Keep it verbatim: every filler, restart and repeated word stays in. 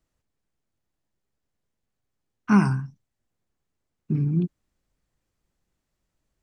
ค่ะอืม